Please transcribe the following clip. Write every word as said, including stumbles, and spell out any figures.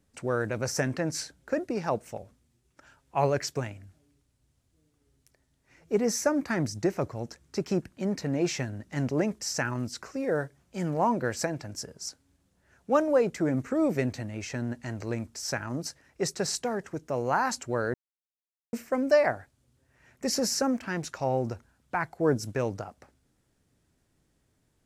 Each word of a sentence could be helpful. I'll explain. It is sometimes difficult to keep intonation and linked sounds clear in longer sentences. One way to improve intonation and linked sounds is to start with the last word and move from there. This is sometimes called backwards build-up.